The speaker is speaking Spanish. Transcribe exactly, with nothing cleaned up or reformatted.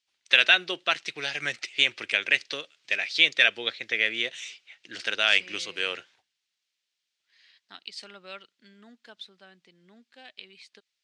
tratando particularmente bien, porque al resto de la gente, la poca gente que había, los trataba sí. incluso peor. No, y eso es lo peor, nunca, absolutamente nunca he visto